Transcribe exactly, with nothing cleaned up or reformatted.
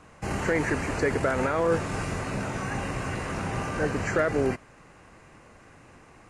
Train trip should take about an hour. I could travel